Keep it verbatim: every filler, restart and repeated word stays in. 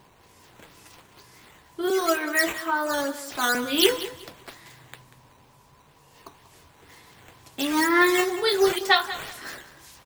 Ooh, a reverse hollow Starly. And Wigglytuff.